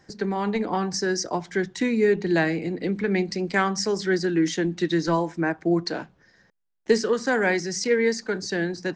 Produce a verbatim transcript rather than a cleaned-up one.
demanding answers after a two-year delay in implementing Council's resolution to dissolve MapWater. This also raises serious concerns that